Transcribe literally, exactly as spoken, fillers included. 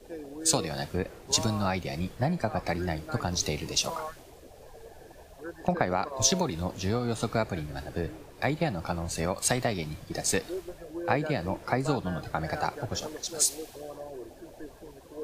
そうではなく、自分のアイデアに何かが足りないと感じているでしょうか。今回は小絞りの需要予測アプリに学ぶアイデアの可能性を最大限に引き出すアイデアの解像度の高め方をご紹介します。